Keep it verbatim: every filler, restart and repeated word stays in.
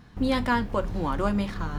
มีอาการปวดหัวด้วยไหมคะ